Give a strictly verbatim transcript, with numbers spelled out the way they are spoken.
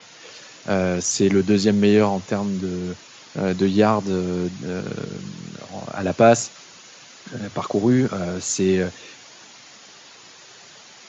Euh, c'est le deuxième meilleur en termes de, euh, de yards euh, euh, à la passe euh, parcouru. Euh, c'est